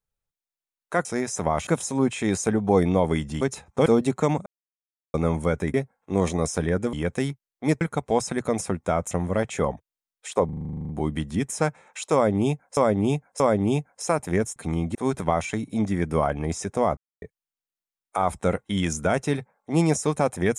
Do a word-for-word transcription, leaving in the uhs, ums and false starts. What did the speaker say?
Как и сважка в случае с любой новой диетой, то методикам в этой нужно следовать этой не только после консультации с врачом, чтобы убедиться, что они, что они, что они соответствуют книге вашей индивидуальной ситуации. Автор и издатель не несут ответственности